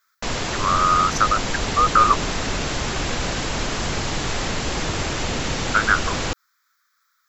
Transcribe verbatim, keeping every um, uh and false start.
Nhưng mà sao lại cũng đôi lúc tai nạn cũng